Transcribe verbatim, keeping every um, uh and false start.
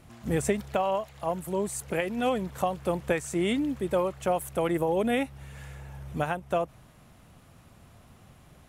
Wir sind hier am Fluss Brenno im Kanton Tessin bei der Ortschaft Olivone. Wir haben hier